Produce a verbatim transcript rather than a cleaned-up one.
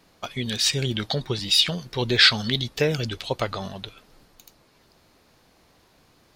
Une série de compositions pour des chants militaires et de propagande.